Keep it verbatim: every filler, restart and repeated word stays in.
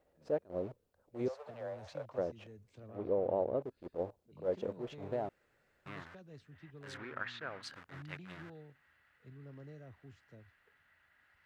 Secondly, we owe the Venerians a grudge, and we owe all other people a grudge of wishing them, as we ourselves have been taken in.